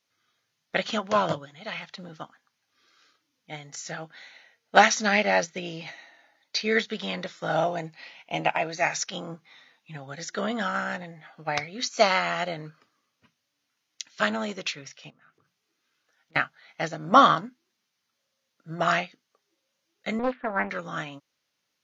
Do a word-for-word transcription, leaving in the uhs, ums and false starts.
but I can't wallow in it. I have to move on. And so last night, as the tears began to flow, and, and I was asking, you know, what is going on, and why are you sad? And finally, the truth came out. Now, as a mom, my initial underlying